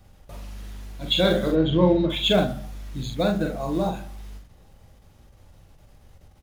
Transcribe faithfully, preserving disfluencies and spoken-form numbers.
Ацәарҳәара зуа умыхьчан. Избанзар Аллаҳ